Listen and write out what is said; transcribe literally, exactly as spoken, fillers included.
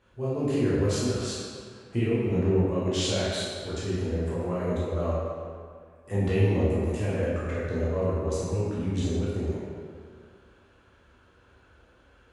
When looking at witness, he opened the door by which sacks were taken in from wagons without, and Dame Mother the cat head projecting above her was the rope used in lifting them.